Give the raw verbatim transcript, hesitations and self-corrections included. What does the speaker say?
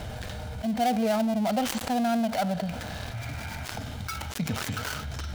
انت راجل يا عمر وما اقدرش استغنى عنك ابدا. فيك الخير.